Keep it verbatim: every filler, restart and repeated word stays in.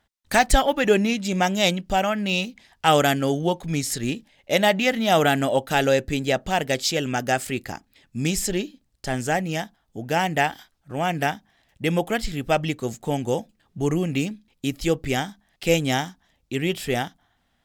Kata obedo ni ji mang'eny paro ni aorano wuok Misri, en adier ni aorano okalo e pinje apar gachiel mag Afrika: Misri, Tanzania, Uganda, Rwanda, Democratic Republic of Congo, Burundi, Ethiopia, Kenya, Eritrea,